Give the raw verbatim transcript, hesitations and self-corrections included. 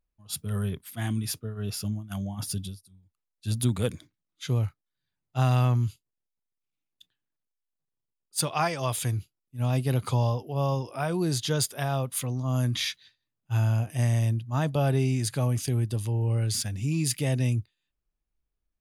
spirit, family spirit, someone that wants to just do just do good. Sure. Um, so I often, you know, I get a call. Well, I was just out for lunch, uh, and my buddy is going through a divorce, and he's getting